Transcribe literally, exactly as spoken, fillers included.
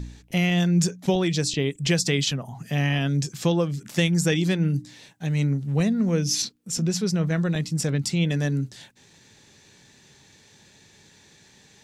and fully gesta- gestational and full of things that even, I mean, when was, so this was November nineteen seventeen, and then